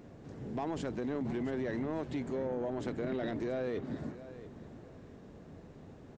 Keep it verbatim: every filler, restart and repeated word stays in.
Vamos a tener un primer diagnóstico, vamos a tener la cantidad de...